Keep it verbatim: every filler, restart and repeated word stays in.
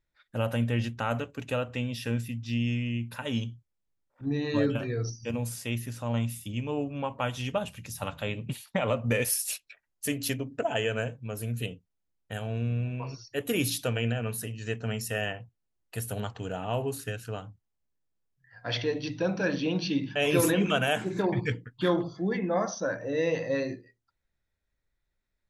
Ela tá interditada porque ela tem chance de cair. Meu Agora, eu Deus. não sei se só lá em cima ou uma parte de baixo, porque se ela cair, ela desce sentido praia, né? Mas enfim, é um... Nossa. É triste também, né? Eu não sei dizer também se é questão natural ou se é, sei lá... Acho que é de tanta gente, É porque em eu lembro cima, né? que eu, que eu fui, nossa, é, é